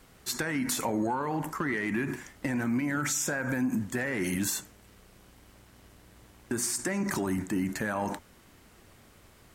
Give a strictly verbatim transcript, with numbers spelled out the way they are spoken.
states a world created in a mere seven days, distinctly detailed